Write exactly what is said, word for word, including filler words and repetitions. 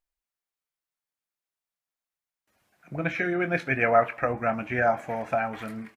I'm going to show you in this video how to program a G R four thousand